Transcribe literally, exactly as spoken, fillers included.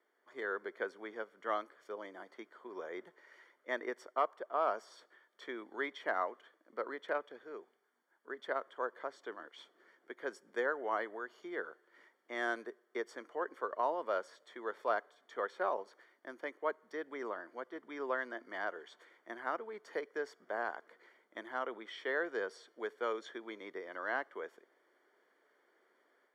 here because we have drunk Zillion I T Kool-Aid, and it's up to us to reach out, but reach out to who? Reach out to our customers, because they're why we're here. And it's important for all of us to reflect to ourselves and think, what did we learn? What did we learn that matters? And how do we take this back? And how do we share this with those who we need to interact with?